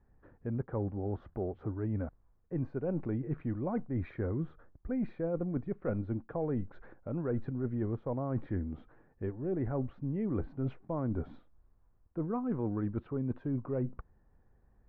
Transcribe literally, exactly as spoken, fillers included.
in the Cold War sports arena. Incidentally, if you like these shows, please share them with your friends and colleagues and rate and review us on iTunes. It really helps new listeners find us. The rivalry between the two great